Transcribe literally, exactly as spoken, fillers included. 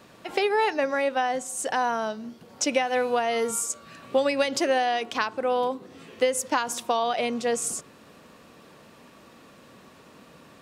My favorite memory of us um, together was when we went to the Capitol this past fall and just